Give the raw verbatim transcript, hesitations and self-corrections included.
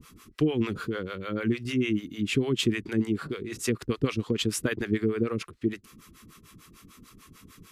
полных э, людей, и еще очередь на них из тех, кто тоже хочет встать на беговую дорожку перед